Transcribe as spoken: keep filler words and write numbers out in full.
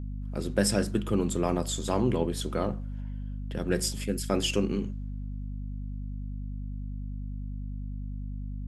Also besser als Bitcoin und Solana zusammen, glaube ich sogar. Die haben letzten vierundzwanzig Stunden